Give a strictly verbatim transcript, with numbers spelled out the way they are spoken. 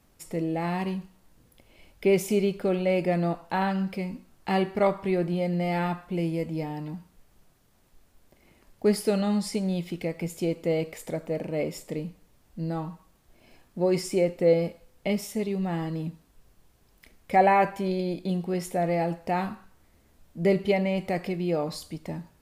stellari che si ricollegano anche al proprio D N A pleiadiano. Questo non significa che siete extraterrestri, no, voi siete esseri umani, calati in questa realtà del pianeta che vi ospita.